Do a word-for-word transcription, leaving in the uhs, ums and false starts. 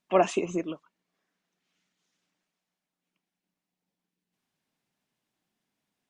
por así decirlo.